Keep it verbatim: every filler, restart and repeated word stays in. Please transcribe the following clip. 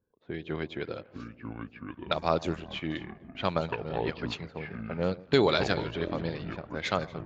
所以就会觉得，哪怕就是去上班，可能也会轻松一点。反正对我来讲有这方面的影响，在上一份